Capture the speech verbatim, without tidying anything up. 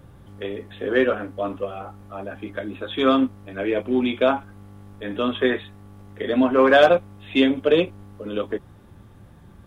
eh, severos en cuanto a, a la fiscalización en la vía pública. Entonces queremos lograr siempre con el objetivo